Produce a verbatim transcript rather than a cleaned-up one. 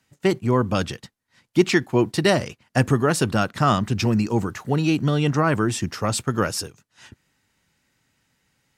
fit your budget. Get your quote today at Progressive dot com to join the over twenty-eight million drivers who trust Progressive.